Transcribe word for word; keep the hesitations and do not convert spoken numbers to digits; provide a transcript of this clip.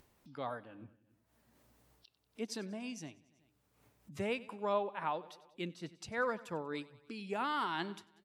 garden. It's amazing. They grow out into territory beyond